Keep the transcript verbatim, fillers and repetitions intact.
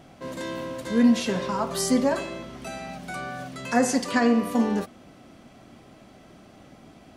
Rünsche Harpsitter, as it came from the